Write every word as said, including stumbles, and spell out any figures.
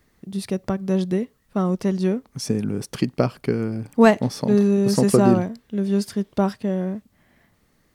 du skatepark d'H D, enfin Hôtel-Dieu. C'est le street park euh, ouais, en centre, le, au centre-ville. C'est ça, ouais. Le vieux street park euh,